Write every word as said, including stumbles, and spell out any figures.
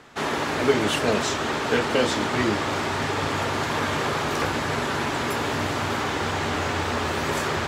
Look at this fence. That fence is big.